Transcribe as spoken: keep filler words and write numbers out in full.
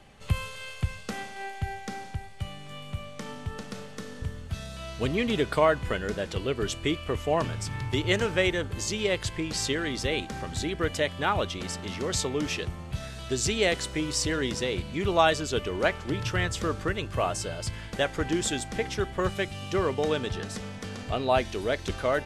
When you need a card printer that delivers peak performance, the innovative Z X P Series eight from Zebra Technologies is your solution. The Z X P Series eight utilizes a direct retransfer printing process that produces picture-perfect, durable images. Unlike direct-to-card